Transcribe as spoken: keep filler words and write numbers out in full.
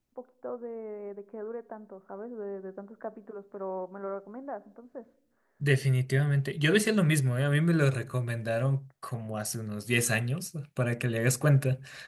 un poquito de, de que dure tanto, ¿sabes? De, de tantos capítulos, pero me lo recomiendas, entonces. Definitivamente. Yo decía lo mismo, ¿eh? A mí me lo recomendaron como hace unos diez años, para que le hagas cuenta.